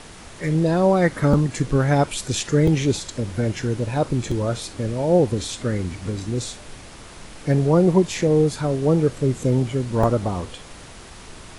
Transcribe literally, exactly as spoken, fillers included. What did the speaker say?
And now I come to perhaps the strangest adventure that happened to us in all this strange business, and one which shows how wonderfully things are brought about.